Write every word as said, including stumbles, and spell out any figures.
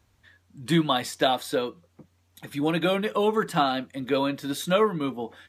do my stuff. So if you want to go into overtime and go into the snow removal,